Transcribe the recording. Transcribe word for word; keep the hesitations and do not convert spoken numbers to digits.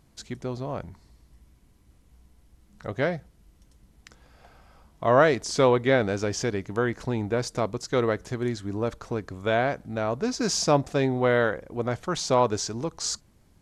Let's keep those on. Okay. All right, so again, as I said, a very clean desktop. Let's go to activities. We left click that. Now this is something where when I first saw this, it looks